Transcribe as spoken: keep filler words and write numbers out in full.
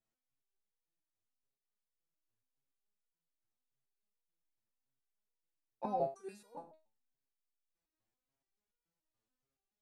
어, 그래서?